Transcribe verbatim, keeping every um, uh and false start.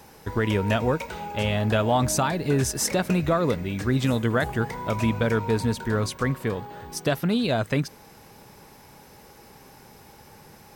Radio Network, and alongside is Stephanie Garland, the Regional Director of the Better Business Bureau Springfield. Stephanie, uh, thanks.